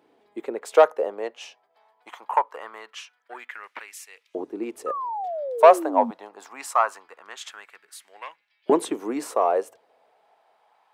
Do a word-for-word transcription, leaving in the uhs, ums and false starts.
You can extract the image, you can crop the image, or you can replace it or delete it. First thing I'll be doing is resizing the image to make it a bit smaller. Once you've resized,